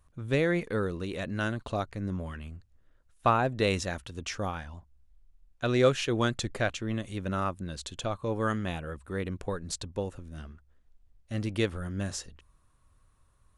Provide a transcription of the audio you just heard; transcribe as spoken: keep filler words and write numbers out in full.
Very early at nine o'clock in the morning, five days after the trial, Alyosha went to Katerina Ivanovna's to talk over a matter of great importance to both of them, and to give her a message.